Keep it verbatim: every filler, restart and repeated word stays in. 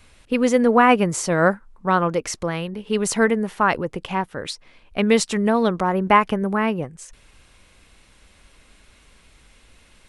"He was in the wagon, sir," Ronald explained. "He was hurt in the fight with the Kaffirs, and Mister Nolan brought him back in the wagons."